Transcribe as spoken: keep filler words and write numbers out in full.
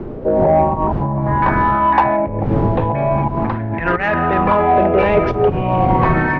And wrap him up in black skin.